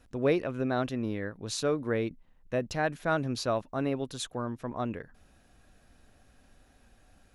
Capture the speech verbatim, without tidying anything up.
The weight of the mountaineer was so great that Tad found himself unable to squirm from under.